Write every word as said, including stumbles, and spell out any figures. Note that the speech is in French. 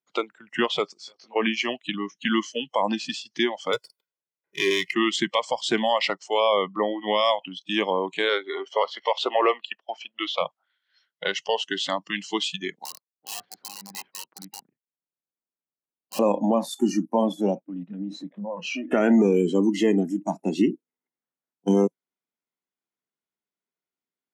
certaines cultures, certaines religions qui le, qui le font par nécessité, en fait. Et que c'est pas forcément à chaque fois blanc ou noir de se dire ok c'est forcément l'homme qui profite de ça. Et je pense que c'est un peu une fausse idée. Alors moi ce que je pense de la polygamie c'est que bon, je suis quand même euh, j'avoue que j'ai un avis partagé. Euh,